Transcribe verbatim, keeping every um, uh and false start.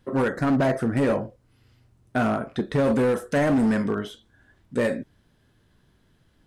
were to come back from hell uh, to tell their family members that